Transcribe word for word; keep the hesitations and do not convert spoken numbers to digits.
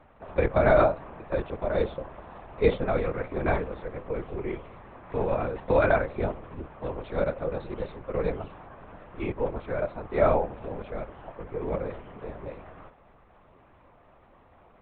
preparada, está hecho para eso. Es un avión regional, o sea que puede cubrir toda, toda la región. Podemos llegar hasta Brasil sin problema. Y podemos llegar a Santiago, podemos llegar a cualquier lugar de, de América.